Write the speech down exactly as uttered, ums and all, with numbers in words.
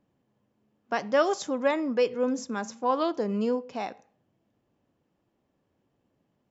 but those who rent bedrooms must follow the new cap